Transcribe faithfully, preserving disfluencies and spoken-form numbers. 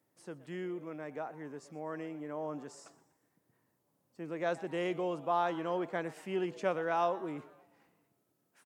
subdued when I got here this morning, you know, and just seems like as the day goes by, you know, we kind of feel each other out. We